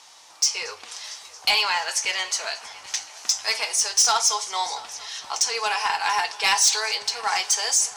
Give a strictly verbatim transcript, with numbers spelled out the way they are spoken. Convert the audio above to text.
two. Anyway, let's get into it. Okay, so it starts off normal. I'll tell you what I had. I had gastroenteritis,